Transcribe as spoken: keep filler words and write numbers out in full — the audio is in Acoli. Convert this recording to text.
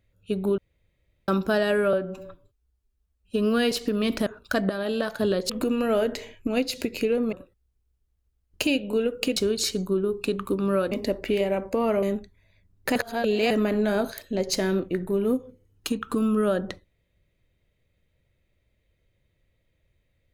igudi Kampala road ingwec pi mita ka dok ilakki Kitgum road ngwec pi kilomita ki igulu Kipchirchir igulu Kitgum road mita pyera aboro ka ilyete manok lacam igulu Kitgum road